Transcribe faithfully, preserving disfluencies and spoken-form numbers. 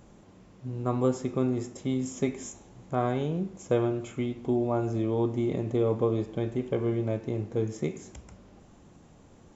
number sequence is T six nine seven three two one zero D and date of birth is twenty February nineteen thirty six